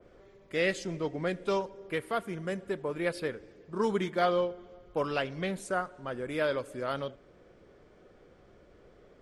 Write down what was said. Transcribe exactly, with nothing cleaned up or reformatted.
que es un documento que fácilmente podría ser rubricado por la inmensa mayoría de los ciudadanos.